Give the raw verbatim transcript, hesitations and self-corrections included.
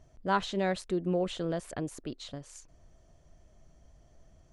Lashiner stood motionless and speechless.